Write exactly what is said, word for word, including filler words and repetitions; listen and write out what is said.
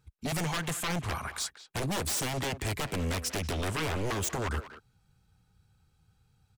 even hard-to-find products, and we have same-day pickup and next-day delivery on most order.